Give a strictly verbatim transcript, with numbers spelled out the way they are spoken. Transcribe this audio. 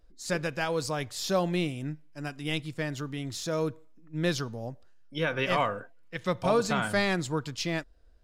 said that that was like so mean and that the Yankee fans were being so miserable. Yeah, they if, are. If opposing fans were to chant